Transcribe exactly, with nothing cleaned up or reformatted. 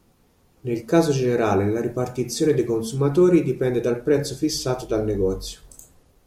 Nel caso generale la ripartizione dei consumatori dipende dal prezzo fissato dal negozio.